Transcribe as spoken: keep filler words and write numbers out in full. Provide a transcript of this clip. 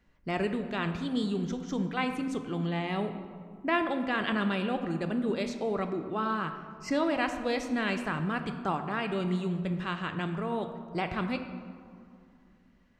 และฤดูกาลที่มียุงชุกชุมใกล้สิ้นสุดลงแล้วด้านองค์การอนามัยโลกหรือ ดับเบิลยู เอช โอ ระบุว่าเชื้อไวรัสเวสต์ไนล์สามารถติดต่อได้โดยมียุงเป็นพาหะนำโรคและทำให้